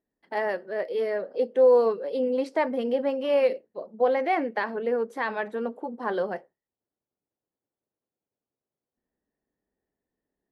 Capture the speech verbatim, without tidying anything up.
আ বা এ একটু ইংলিশটা ভেঙে, ভেঙে ব বলে দেন তাহলে হচ্ছে আমার জন্য খুব ভালো হয়।